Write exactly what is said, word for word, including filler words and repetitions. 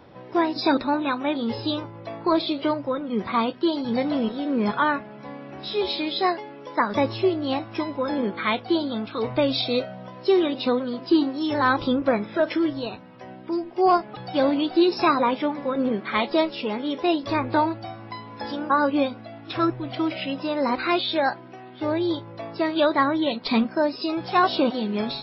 关晓彤两位影星或是中国女排电影的女一女二。事实上，早在去年中国女排电影筹备时，就有球迷建议郎平本色出演。不过，由于接下来中国女排将全力备战东京奥运，抽不出时间来拍摄，所以将由导演陈克辛挑选演员。